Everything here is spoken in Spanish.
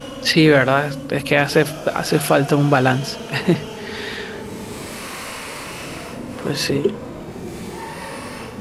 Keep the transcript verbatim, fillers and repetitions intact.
Sí, ¿verdad? Es que hace, hace falta un balance. Pues sí.